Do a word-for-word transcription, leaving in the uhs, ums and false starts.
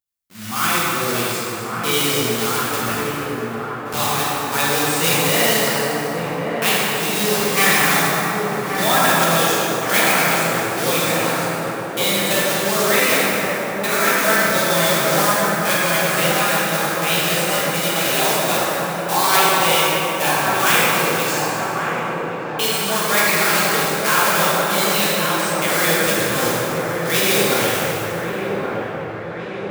my voice is not right. But I will say this, I do have one of the most great voices in the radio. And I started to learn more. I'm not going to say that I'm more famous than anybody else, but I think that my voice is more recognizable out of any of these stereotypical radio guys.